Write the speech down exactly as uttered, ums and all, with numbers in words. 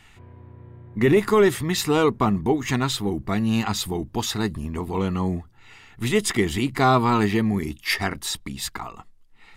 Kdykoliv myslel pan Bouša na svou paní a svou poslední dovolenou, vždycky říkával, že mu ji čert spískal.